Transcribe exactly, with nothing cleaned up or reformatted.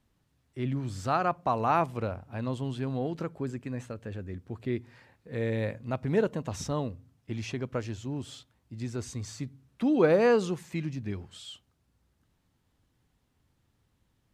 ele usar a palavra, aí nós vamos ver uma outra coisa aqui na estratégia dele, porque é, na primeira tentação, ele chega para Jesus e diz assim, se tu és o Filho de Deus.